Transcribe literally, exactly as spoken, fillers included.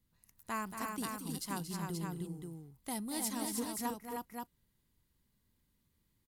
ตามคติของชาวฮินดูแต่เมื่อชาวพุทธรับรับรับ